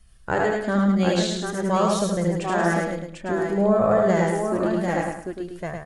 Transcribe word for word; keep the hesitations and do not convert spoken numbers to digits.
Other combinations have also been tried with more or less good effect.